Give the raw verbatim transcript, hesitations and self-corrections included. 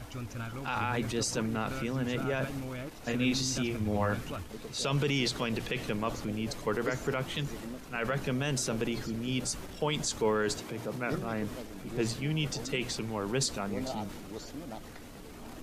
I just am not feeling it yet. I need to see more. Somebody is going to pick him up who needs quarterback production, and I recommend somebody who needs point scorers to pick up Matt Ryan, because you need to take some more risk on your team.